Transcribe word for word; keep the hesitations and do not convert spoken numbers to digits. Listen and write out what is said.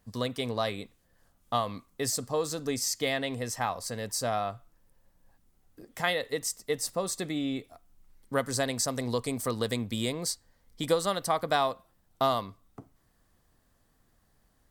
blinking light, um, is supposedly scanning his house, and it's uh, kind of it's it's supposed to be representing something looking for living beings. He goes on to talk about um,